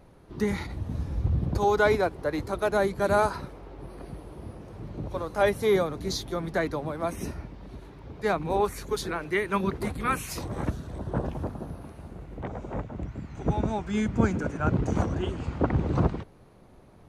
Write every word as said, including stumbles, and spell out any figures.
で灯台だったり高台からこの大西洋の景色を見たいと思います。ではもう少しなんで登っていきます。ここもビューポイントでなっており、